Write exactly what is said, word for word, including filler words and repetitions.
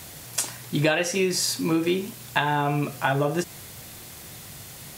You gotta see this movie. Um, I love this.